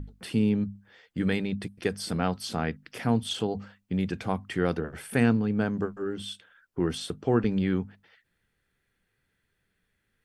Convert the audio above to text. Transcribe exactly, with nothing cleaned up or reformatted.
team. You may need to get some outside counsel. You need to talk to your other family members who are supporting you.